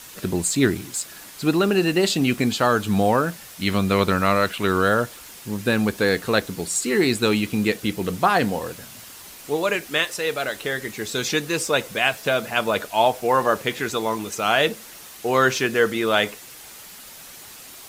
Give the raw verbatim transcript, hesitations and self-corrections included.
collectible series. So with limited edition, you can charge more, even though they're not actually rare. Then with the collectible series, though, you can get people to buy more of them. Well, what did Matt say about our caricature? So should this like bathtub have like all four of our pictures along the side? Or should there be like